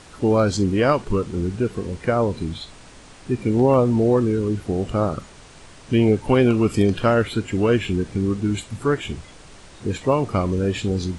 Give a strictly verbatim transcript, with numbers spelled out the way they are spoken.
equalizing the output in the different localities, it can run more nearly full time. Being acquainted with the entire situation, it can reduce the friction. A strong combination is